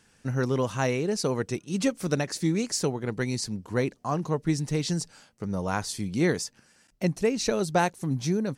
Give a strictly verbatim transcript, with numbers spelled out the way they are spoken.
her little hiatus over to Egypt for the next few weeks, so we're going to bring you some great encore presentations from the last few years. And today's show is back from June of